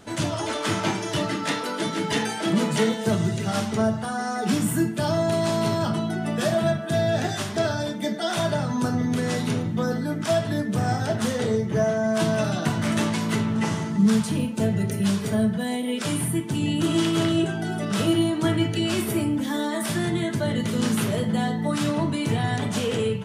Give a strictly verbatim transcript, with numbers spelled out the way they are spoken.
मुझे कब था पता इसका, तेरे प्रेम का एक तारा मन में यूं पल पल बाजेगा। मुझे कब थी खबर इसकी, मेरे मन के सिंहासन पर तू सदा को यूं बिराजेगा।